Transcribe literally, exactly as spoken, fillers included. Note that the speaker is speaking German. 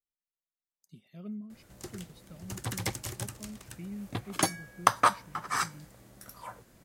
Die Herrenmannschaften des Damenteams Japan spielen heute in der höchsten schwedischen Liga.